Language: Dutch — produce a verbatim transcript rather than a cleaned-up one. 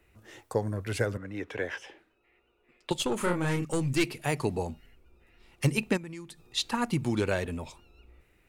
komen op dezelfde manier terecht. Tot zover mijn oom Dick Eikelboom. En ik ben benieuwd, staat die boerderij er nog?